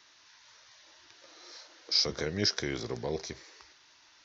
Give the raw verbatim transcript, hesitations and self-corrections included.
шокомишка из рыбалки